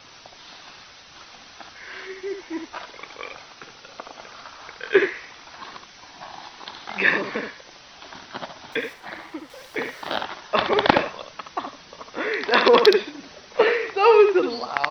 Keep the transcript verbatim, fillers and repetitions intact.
Oh no. That was, that was loud.